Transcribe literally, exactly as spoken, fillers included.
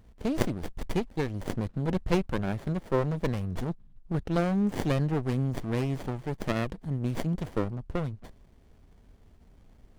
Daisy was particularly smitten with a paper knife in the form of an angel, with long, slender wings raised over its head and meeting to form a point.